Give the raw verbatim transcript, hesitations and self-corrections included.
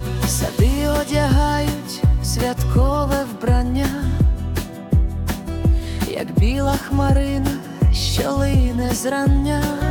Сади одягають святкове вбрання, як біла хмарина, що лине зрання.